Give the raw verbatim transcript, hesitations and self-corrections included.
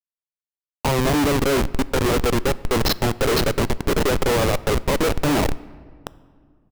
En nom del rei i per l'autoritat que ens confereix la Constitució aprovada pel poble, en nou.